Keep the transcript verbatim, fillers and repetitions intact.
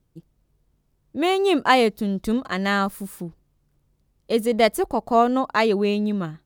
m'enyim ayɛ tuntum anaa fufuw. Edze dɛtse kɔkɔɔ no ayɛ w'enyim a